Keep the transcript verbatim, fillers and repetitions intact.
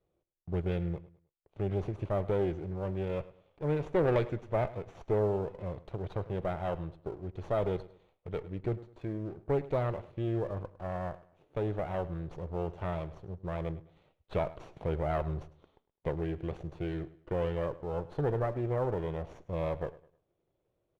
within three hundred sixty-five days in one year. I mean, it's still related to that. It's still uh, we're talking about albums, but we decided that it would be good to break down a few of our favourite albums of all time, some of mine and Jack's favourite albums that we've listened to growing up, or some of them might be even older than us, uh, but